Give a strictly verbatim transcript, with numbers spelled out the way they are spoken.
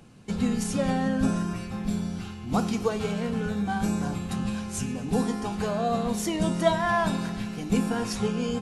Du ciel, moi qui voyais le mal partout, si l'amour est encore sur terre, rien n'efface les